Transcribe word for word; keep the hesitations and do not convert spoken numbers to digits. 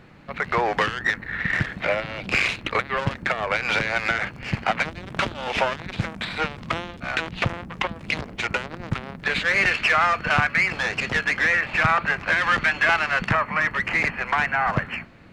Goldberg and uh, Leroy Collins, and uh, I've had a call for you since uh, four o'clock today. The greatest job that I mean that you did the greatest job that's ever been done in a tough labor case in my knowledge.